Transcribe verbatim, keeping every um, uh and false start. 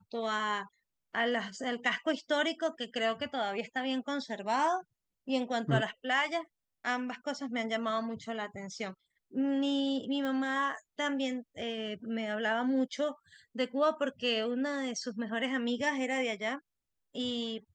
respecto a, a las, el casco histórico, que creo que todavía está bien conservado, y en cuanto a Mm. las playas, ambas cosas me han llamado mucho la atención. Mi, mi mamá también eh, me hablaba mucho de Cuba porque una de sus mejores amigas era de allá y